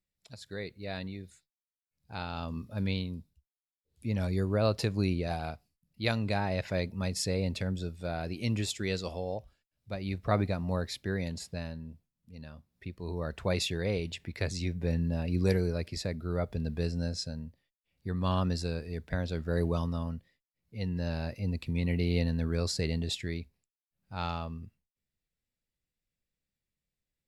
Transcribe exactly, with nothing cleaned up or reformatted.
That's great. Yeah, and you've, um, I mean, you know, you're a relatively uh, young guy, if I might say, in terms of uh, the industry as a whole, but you've probably got more experience than, you know, people who are twice your age, because you've been, uh, you literally, like you said, grew up in the business, and your mom is a, your parents are very well known in the in the community and in the real estate industry. Um,